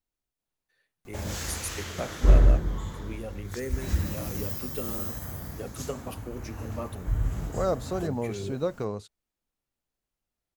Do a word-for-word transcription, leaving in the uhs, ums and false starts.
Et ce spectacle-là, là, pour y arriver, mec, il y a, il y a tout un, il y a tout un parcours du combattant. Ouais, absolument, Donc, je suis euh, d'accord.